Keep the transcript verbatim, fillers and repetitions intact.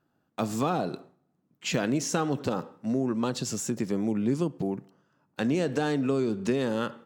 אבל כשאני שם אותה מול מנצ'סטר סיטי ומול ליברפול, אני עדיין לא יודע